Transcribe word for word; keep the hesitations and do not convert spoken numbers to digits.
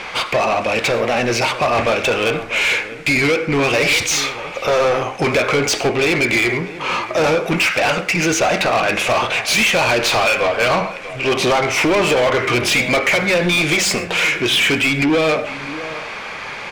Sachbearbeiter oder eine Sachbearbeiterin, die hört nur rechts äh, und da könnte es Probleme geben äh, und sperrt diese Seite einfach, sicherheitshalber, ja, sozusagen Vorsorgeprinzip. Man kann ja nie wissen, ist für die nur